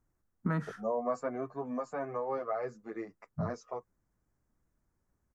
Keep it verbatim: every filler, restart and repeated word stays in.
ماشي. ان هو مثلا يطلب مثلا ان هو يبقى عايز بريك، عايز فتره.